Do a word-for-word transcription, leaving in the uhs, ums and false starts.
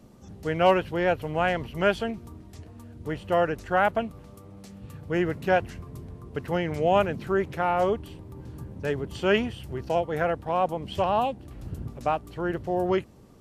We noticed we had some lambs missing. We started trapping. We would catch between one and three coyotes. They would cease. We thought we had our problem solved. About three to four weeks